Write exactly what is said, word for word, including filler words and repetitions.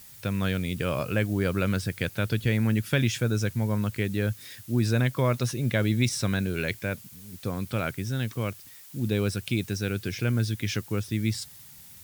nagyon így a legújabb lemezeket. Tehát, hogyha én mondjuk fel is fedezek magamnak egy új zenekart, az inkább így visszamenőleg. Tehát talán találok egy zenekart, ú, de jó, ez a kétezer-ötös lemezük, és akkor azt így vissza